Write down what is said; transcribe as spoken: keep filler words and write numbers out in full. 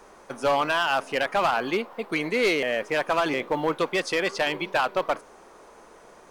zona a Fieracavalli, e quindi eh, Fieracavalli con molto piacere ci ha invitato a partecipare